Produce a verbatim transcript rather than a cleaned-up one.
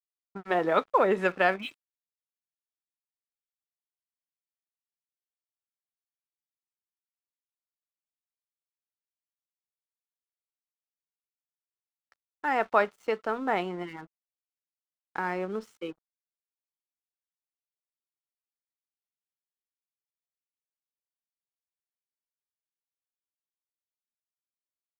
Melhor coisa pra mim. Ah, é, pode ser também, né. Ah, eu não sei.